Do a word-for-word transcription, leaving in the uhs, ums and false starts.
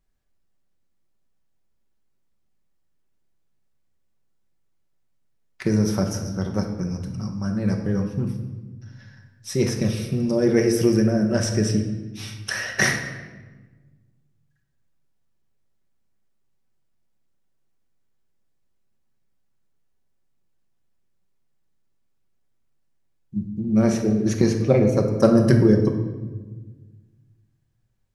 Que eso es falso, es verdad, pues no tengo manera, pero mm, sí, es que no hay registros de nada más que sí. No, es que es, que es claro, está totalmente cubierto.